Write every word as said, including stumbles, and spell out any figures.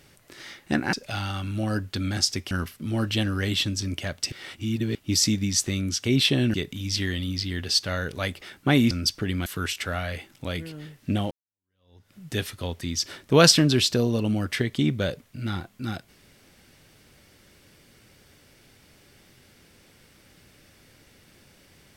And as uh, more domestic or more generations in captivity, you see these things get easier and easier to start. Like my Eastern's pretty much first try, like mm. no real difficulties. The Westerns are still a little more tricky, but not not.